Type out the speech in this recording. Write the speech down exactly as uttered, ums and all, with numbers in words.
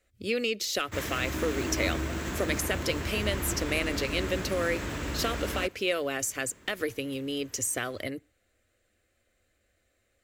You need Shopify for retail. From accepting payments to managing inventory, Shopify P O S has everything you need to sell in